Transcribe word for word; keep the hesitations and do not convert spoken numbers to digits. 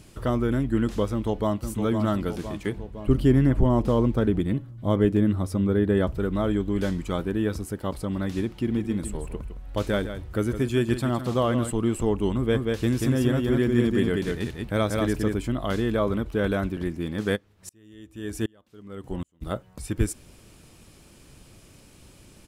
Bakanlığı'nın günlük basın toplantısında Yunan gazeteci, Türkiye'nin F on altı alım talebinin A B D'nin hasımlarıyla yaptırımlar yoluyla mücadele yasası kapsamına girip girmediğini sordu. Patel, gazeteciye geçen haftada aynı soruyu sorduğunu ve kendisine yanıt verildiğini belirterek, her askeri satışın ayrı ele alınıp değerlendirildiğini ve C I A T S yaptırımları konusunda spesifik